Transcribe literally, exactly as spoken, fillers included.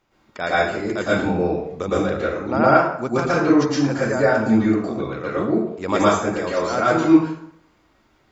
ቃቂ ቀድሞ በመደረጉና ወታደሮቹን ከዚያ እንዲርቁ በመደረጉ የማስጠንቀቂያው ስርዓቱም